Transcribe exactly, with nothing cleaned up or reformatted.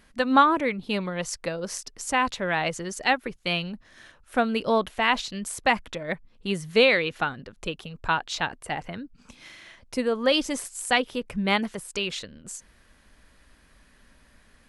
The modern humorous ghost satirizes everything from the old-fashioned specter, he's very fond of taking pot shots at him, to the latest psychic manifestations.